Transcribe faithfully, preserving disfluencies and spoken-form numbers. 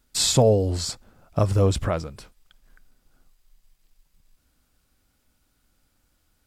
souls of those present.